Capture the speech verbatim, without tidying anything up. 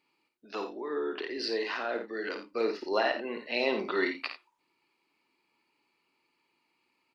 The word is a hybrid of both Latin and Greek.